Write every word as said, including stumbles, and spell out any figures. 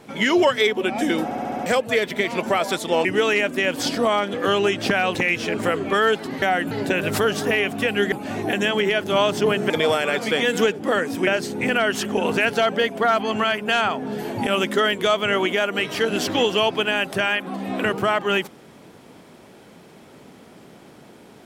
you were able to do, help the educational process along. You really have to have strong early child education from birth to the first day of kindergarten, and then we have to also invest. It begins with birth. That's in our schools. That's our big problem right now. You know, the current governor, we got to make sure the schools open on time and are properly